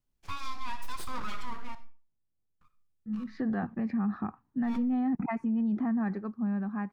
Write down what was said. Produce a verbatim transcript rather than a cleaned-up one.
嗯，是的，非常好。那今天也很开心跟你探讨这个朋友的话题。